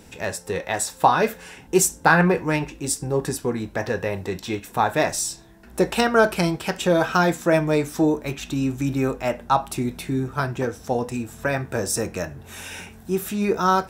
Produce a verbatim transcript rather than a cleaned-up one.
as the S five, its dynamic range is noticeably better than the G H five S. The camera can capture high frame rate Full H D video at up to two hundred forty frames per second. If you are